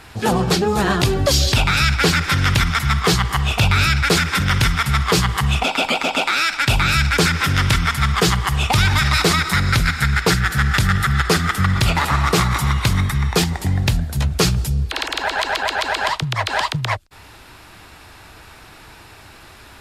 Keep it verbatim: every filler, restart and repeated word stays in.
Rolling around.